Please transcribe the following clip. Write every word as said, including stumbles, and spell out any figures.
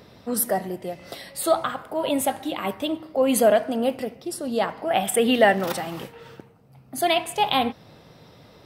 Use कर लेते हैं। सो so, आपको इन सब की आई थिंक कोई ज़रूरत नहीं है ट्रिक की। सो so, ये आपको ऐसे ही लर्न हो जाएंगे। सो नेक्स्ट है एंड